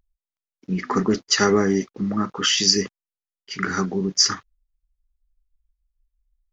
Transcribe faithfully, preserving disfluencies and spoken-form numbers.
igikorwa cyabaye umwaka ushize kigahagurutsa